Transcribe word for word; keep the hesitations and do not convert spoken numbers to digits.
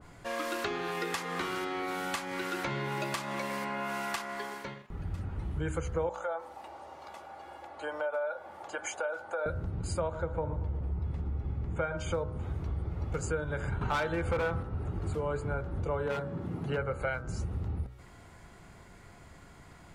Wie versprochen, tun wir die bestellten Sachen vom Fanshop persönlich heimliefern zu unseren treuen, lieben Fans.